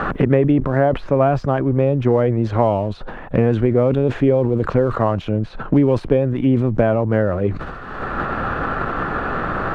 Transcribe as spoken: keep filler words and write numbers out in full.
It may be perhaps the last night we may enjoy in these halls, and as we go to the field with a clear conscience, we will spend the eve of battle merrily.